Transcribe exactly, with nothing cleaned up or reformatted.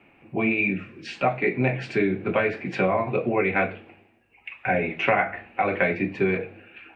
we've stuck it next to the bass guitar that already had a track allocated to it,